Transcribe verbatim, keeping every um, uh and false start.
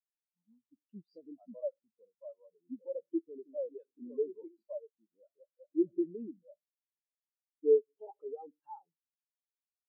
two seventy-five. I bought a two twenty-five already. You bought a two twenty-five, yes. In Lagos. Yeah, yeah, yeah. In Benin, there's talk around town